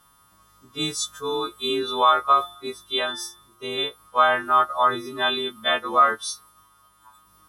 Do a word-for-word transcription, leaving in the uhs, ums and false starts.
This too is work of Christians. They were not originally bad words.